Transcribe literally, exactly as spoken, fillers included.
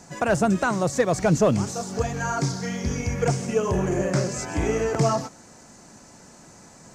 presentant les seves cançons. Quantes buenas vibraciones quiero